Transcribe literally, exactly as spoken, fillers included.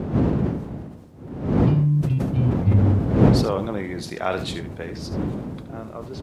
So I'm going to use the attitude bass, and I'll just